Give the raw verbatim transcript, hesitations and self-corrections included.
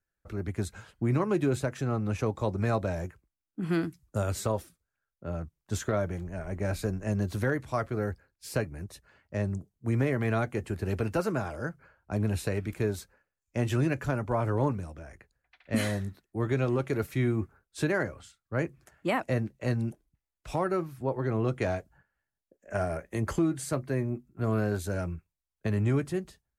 because we normally do a section on the show called the mailbag, mm-hmm. uh, self uh, describing, uh, I guess, and, and it's a very popular segment, and we may or may not get to it today, but it doesn't matter, I'm going to say, because Angelina kind of brought her own mailbag, and we're going to look at a few scenarios, right? Yeah. And and part of what we're going to look at uh, includes something known as um, an annuitant